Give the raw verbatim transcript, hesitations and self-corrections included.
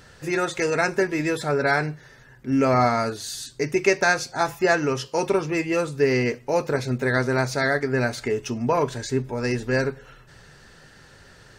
Deciros que durante el vídeo saldrán las etiquetas hacia los otros vídeos de otras entregas de la saga de las que he hecho un box, así podéis ver